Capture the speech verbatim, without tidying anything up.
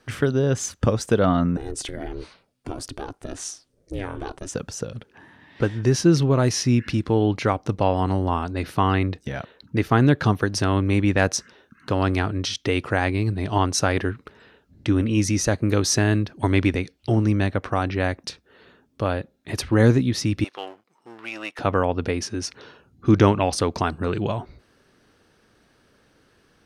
for this, post it on the Instagram post about this. Yeah, about this episode. But this is what I see people drop the ball on a lot. They find yeah. they find their comfort zone. Maybe that's going out and just day cragging, and they on-site or do an easy second go send, or maybe they only mega project. But it's rare that you see people really cover all the bases who don't also climb really well.